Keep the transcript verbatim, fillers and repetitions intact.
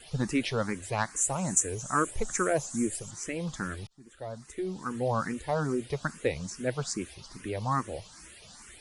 For the teacher of exact sciences, our picturesque use of the same term to describe two or more entirely different things never ceases to be a marvel.